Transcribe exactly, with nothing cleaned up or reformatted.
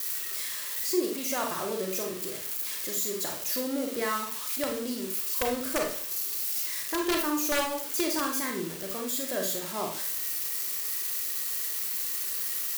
是你必须要把握的重点，就是找出目标，用力攻克。当对方说介绍一下你们的公司的时候，